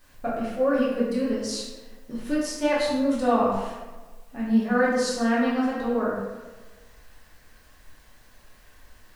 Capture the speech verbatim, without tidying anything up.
But before he could do this, the footsteps moved off, and he heard the slamming of a door.